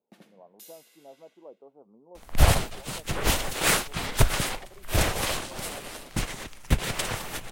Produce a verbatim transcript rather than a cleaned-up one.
Milan Lučanský naznačil aj to, že v minulosti